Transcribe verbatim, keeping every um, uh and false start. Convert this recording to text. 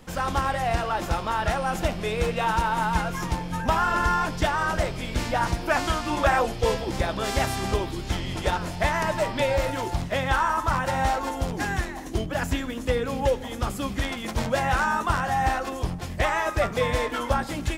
Amarelas, amarelas, vermelhas, mar de alegria. Fernando é o povo que amanhece um novo dia. É vermelho, é amarelo, o Brasil inteiro ouve nosso grito. É amarelo, é vermelho, a gente